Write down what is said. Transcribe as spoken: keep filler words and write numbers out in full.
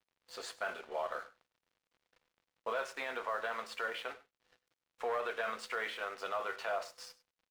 suspended water. Well, that's the end of our demonstration. Four other demonstrations and other tests